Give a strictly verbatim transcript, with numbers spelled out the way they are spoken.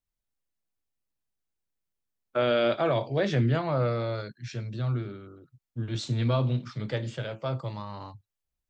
Euh, alors, ouais, j'aime bien, euh, j'aime bien le, le cinéma. Bon, je me qualifierais pas comme un,